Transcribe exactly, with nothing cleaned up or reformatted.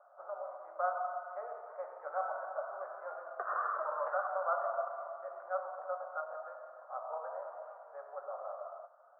municipal que gestionamos estas subvenciones y que por lo tanto van destinados fundamentalmente a jóvenes de Fuenlabrada.